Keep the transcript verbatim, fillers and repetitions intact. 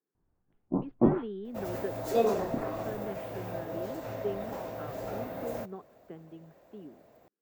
Mister Lee noted that internationally, things are also not standing still.